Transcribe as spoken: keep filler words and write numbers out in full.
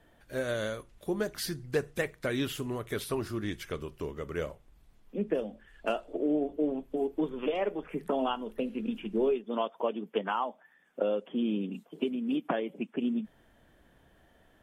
É, como é que se detecta isso numa questão jurídica, doutor Gabriel? Então, uh, o, o, o, os verbos que estão lá no cento e vinte e dois do nosso Código Penal, uh, que, que delimita esse crime